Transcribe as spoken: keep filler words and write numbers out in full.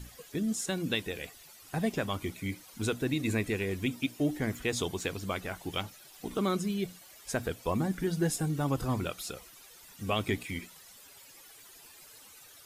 une scène d'intérêt. Avec la banque Q, vous obtenez des intérêts élevés et aucun frais sur vos services bancaires courants. Autrement dit, ça fait pas mal plus de scènes dans votre enveloppe, ça. Banque Q.